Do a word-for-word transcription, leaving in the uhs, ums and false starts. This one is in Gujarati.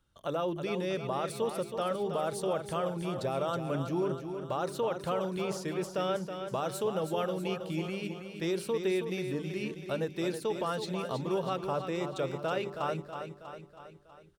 અલાઉદ્દીને બારસો સત્તાણું બારસો અઠ્ઠાણુંની જારાન મંજૂર, બારસો અઠ્ઠાણુંની સિવિસ્તાન, બારસો નવ્વાણુંની કીલી, તેરસો તેરની દિલ્હી અને તેરસો પાંચની અમરોહા ખાતે ચગતાઈ ખાન